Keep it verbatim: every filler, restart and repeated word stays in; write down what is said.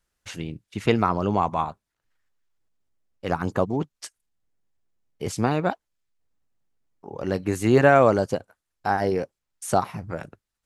عشرين في فيلم عملوه مع بعض. العنكبوت. اسمعي بقى. ولا الجزيرة ولا ت... ايوه. صح فعلا.